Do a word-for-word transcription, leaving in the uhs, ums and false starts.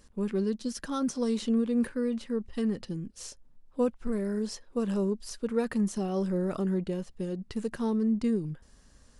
What religious consolation would encourage her penitence? What prayers, what hopes would reconcile her on her deathbed to the common doom?